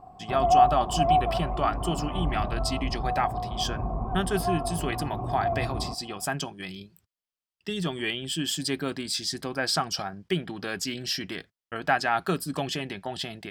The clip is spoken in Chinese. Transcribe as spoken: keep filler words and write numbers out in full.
只要抓到致病的片段，做出疫苗的几率就会大幅提升。那这次之所以这么快，背后其实有三种原因。第一种原因是世界各地其实都在上传病毒的基因序列，而大家各自贡献一点贡献一点，